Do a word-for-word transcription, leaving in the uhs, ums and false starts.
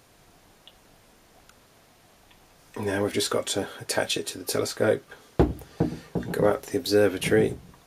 Now we've just got to attach it to the telescope and go out to the observatory